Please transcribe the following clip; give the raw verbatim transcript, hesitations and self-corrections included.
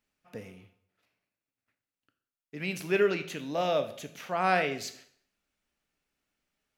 It means literally to love, to prize,